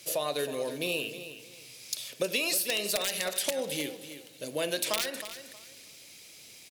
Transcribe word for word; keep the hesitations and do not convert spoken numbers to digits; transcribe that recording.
Father nor me. But these things I have told you, that when the time